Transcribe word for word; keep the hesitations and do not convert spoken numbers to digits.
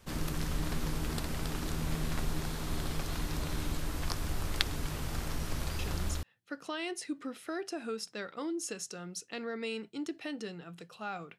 For clients who prefer to host their own systems and remain independent of the cloud.